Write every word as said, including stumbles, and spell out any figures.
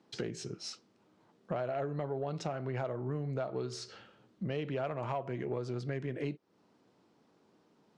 spaces, right? I remember one time we had a room that was maybe, I don't know how big it was, it was maybe an eight